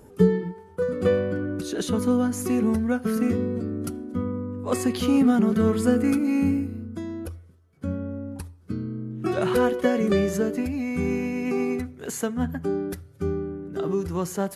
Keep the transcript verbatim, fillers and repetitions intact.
چشاتو بستی روم رفتی، واسه کی منو دور زدی؟ به هر دری میزدی مثل من نبود واسه